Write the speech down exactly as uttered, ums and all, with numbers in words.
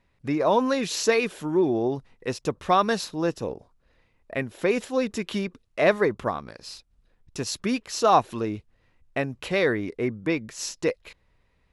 The only safe rule is to promise little, and faithfully to keep every promise, to speak softly, and carry a big stick.